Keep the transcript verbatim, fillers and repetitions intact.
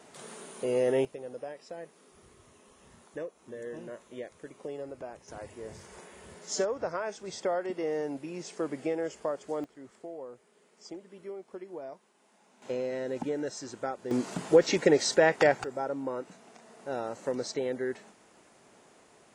And anything on the back side? Nope, they're okay. not yet. Pretty clean on the back side here. So the hives we started in Bees for Beginners parts one through four seem to be doing pretty well. And again, this is about the what you can expect after about a month uh, from a standard